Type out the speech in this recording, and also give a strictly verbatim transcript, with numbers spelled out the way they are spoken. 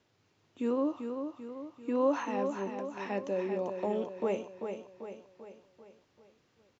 You, you, you, you have had your own way.